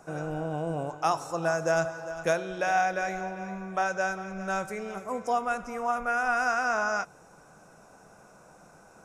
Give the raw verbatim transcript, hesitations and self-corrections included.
أخلده كلا لينبذن في الحطمة وما